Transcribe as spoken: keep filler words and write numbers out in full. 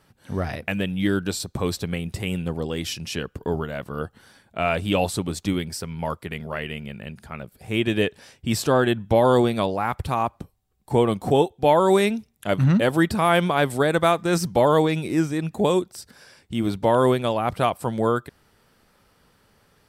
Right. And then you're just supposed to maintain the relationship or whatever. Uh, he also was doing some marketing writing and, and kind of hated it. He started borrowing a laptop, quote unquote, borrowing. I've, mm-hmm. Every time I've read about this, borrowing is in quotes. He was borrowing a laptop from work.